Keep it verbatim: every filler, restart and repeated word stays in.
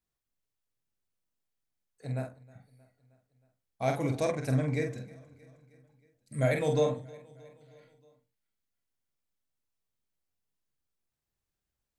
ان اكل الطرب تمام جدا، مع انه ضار.